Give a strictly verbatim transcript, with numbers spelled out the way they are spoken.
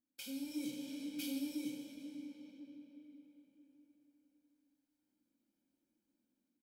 P P